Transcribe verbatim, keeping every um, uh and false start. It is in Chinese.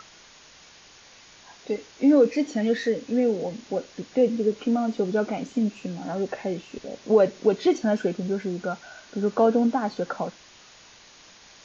对，因为我之前就是因为我我对这个乒乓球比较感兴趣嘛，然后就开始学。我我之前的水平就是一个，比如说高中、大学考